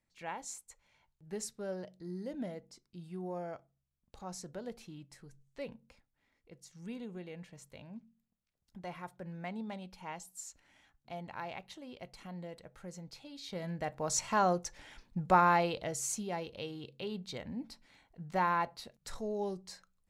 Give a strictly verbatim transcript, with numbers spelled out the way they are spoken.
stressed, this will limit your possibility to think. It's really, really interesting. There have been many, many tests, and I actually attended a presentation that was held by a C I A agent that told